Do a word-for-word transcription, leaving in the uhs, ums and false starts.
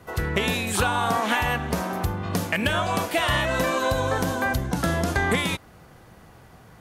He's all hat and no cattle.